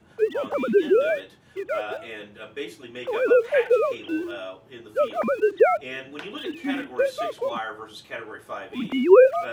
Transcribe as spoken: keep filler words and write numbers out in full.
on the end of it uh, and uh, basically make a, a patch cable uh, in the field. And when you look at Category six wire versus Category five E, uh,